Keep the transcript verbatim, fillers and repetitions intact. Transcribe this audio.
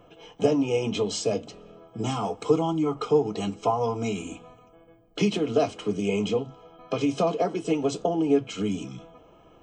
Then the angel said, "Now put on your coat and follow me." Peter left with the angel, but he thought everything was only a dream.